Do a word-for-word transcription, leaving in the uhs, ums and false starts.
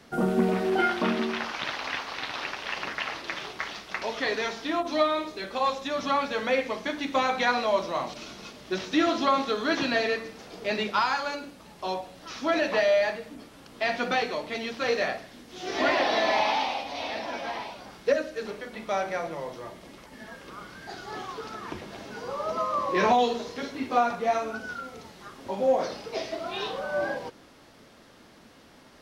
Okay, they're steel drums. They're called steel drums. They're made from fifty-five gallon oil drums. The steel drums originated in the island of Trinidad and Tobago. Can you say that? Trinidad and Tobago. This is a fifty-five gallon oil drum. It holds fifty-five gallons of oil.